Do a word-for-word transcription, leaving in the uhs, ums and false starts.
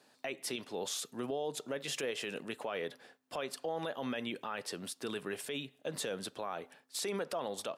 eighteen plus. Rewards registration required. Points only on menu items. Delivery fee and terms apply. See mcdonalds dot